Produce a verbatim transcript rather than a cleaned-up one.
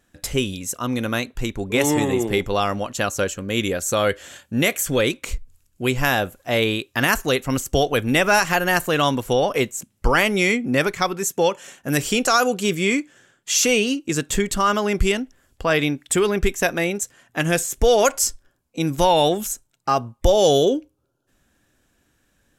tease. I'm going to make people guess Ooh. who these people are and watch our social media. So next week, we have a an athlete from a sport we've never had an athlete on before. It's brand new, never covered this sport. And the hint I will give you, she is a two-time Olympian, played in two Olympics, that means, and her sport involves a ball